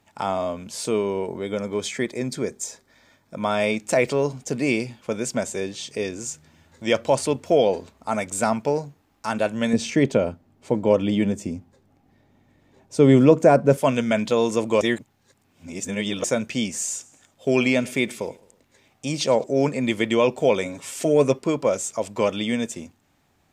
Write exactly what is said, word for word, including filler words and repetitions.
Um, so we're going to go straight into it. My title today for this message is The Apostle Paul, an Example and Administrator for Godly Unity. So we've looked at the fundamentals of God. He's in love and peace, holy and faithful, each our own individual calling for the purpose of godly unity.